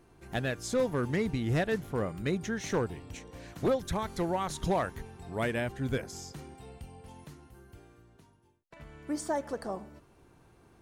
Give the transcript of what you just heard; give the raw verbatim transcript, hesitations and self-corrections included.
and that silver may be headed for a major shortage. We'll talk to Ross Clark right after this. Recyclico.